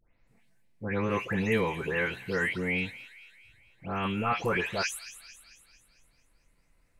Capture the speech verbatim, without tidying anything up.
Like a little canoe over there, the third green. Um, not quite effective.